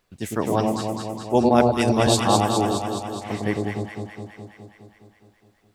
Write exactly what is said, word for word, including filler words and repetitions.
different ones. What might be the most harmful from people?